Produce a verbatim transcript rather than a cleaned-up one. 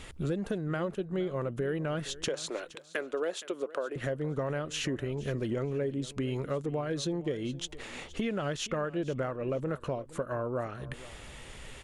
Linton mounted me on a very nice chestnut, and the rest of the party having gone out shooting and the young ladies being otherwise engaged, he and I started about eleven o'clock for our ride.